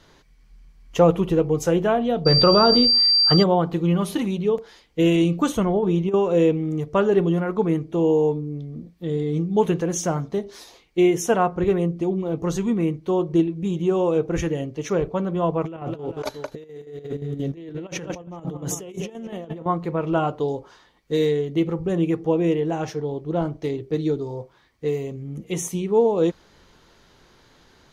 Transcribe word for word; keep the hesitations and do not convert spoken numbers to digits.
Ciao a tutti da Bonsai Italia, bentrovati, andiamo avanti con i nostri video e in questo nuovo video eh, parleremo di un argomento eh, molto interessante e sarà praticamente un proseguimento del video eh, precedente, cioè quando abbiamo parlato eh, dell'acero Palmatum Steigen e abbiamo anche parlato eh, dei problemi che può avere l'acero durante il periodo eh, estivo. E